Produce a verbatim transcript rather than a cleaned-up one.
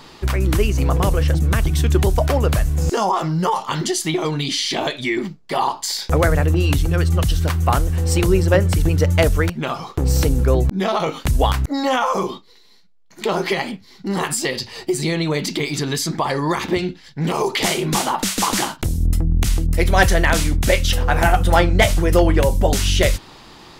Very lazy, my Marvelous has magic suitable for all events. No, I'm not. I'm just the only shirt you've got. I wear it out of ease. You know it's not just for fun. See all these events? He's been to every... No. Single... No. One. No. Okay, that's it. It's the only way to get you to listen by rapping. Okay, motherfucker. It's my turn now, you bitch. I've had up to my neck with all your bullshit.